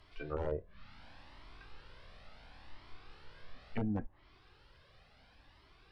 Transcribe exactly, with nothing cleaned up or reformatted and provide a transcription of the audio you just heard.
Tonight. Good night.